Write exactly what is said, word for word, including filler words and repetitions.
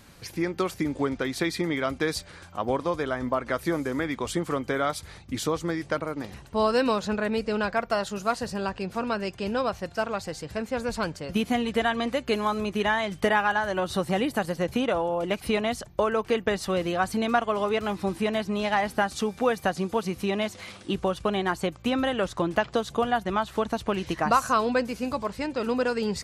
trescientos cincuenta y seis inmigrantes a bordo de la embarcación de Médicos Sin Fronteras y S O S Mediterráneo. Podemos remite una carta de sus bases en la que informa de que no va a aceptar las exigencias de Sánchez. Dicen literalmente que no admitirá el trágala de los socialistas, es decir, o elecciones o lo que el P S O E diga. Sin embargo, el Gobierno en funciones niega estas supuestas imposiciones y posponen a septiembre los contactos con las demás fuerzas políticas. Baja un veinticinco por ciento el número de inscritos